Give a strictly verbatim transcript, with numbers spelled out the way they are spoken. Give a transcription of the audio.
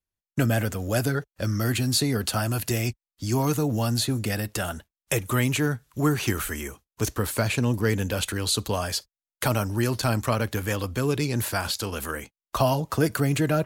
No matter the weather, emergency, or time of day, you're the ones who get it done. At Grainger, we're here for you with professional-grade industrial supplies. Count on real-time product availability and fast delivery. Call, click Grainger dot